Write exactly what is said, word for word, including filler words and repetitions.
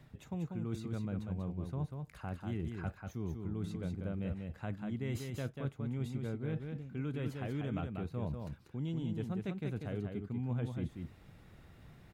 총 근로시간만 정하고서 각일, 각주 근로시간, 그 다음에 각 일의 시작과 종료 시각을 네. 근로자의 자율에 맡겨서 본인이 이제 선택해서 자유롭게 근무할 수 있